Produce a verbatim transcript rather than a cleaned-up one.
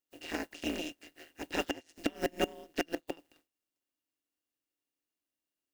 Les cas cliniques apparaissent dans le nord de l'Europe.